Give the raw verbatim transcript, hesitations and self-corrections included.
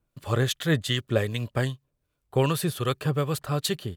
ଫରେଷ୍ଟ୍‌ରେ jeep lining ପାଇଁ କୌଣସି ସୁରକ୍ଷା ବ୍ୟବସ୍ଥା ଅଛି କି?